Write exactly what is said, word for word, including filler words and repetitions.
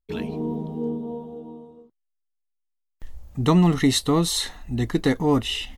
Domnul Hristos, de câte ori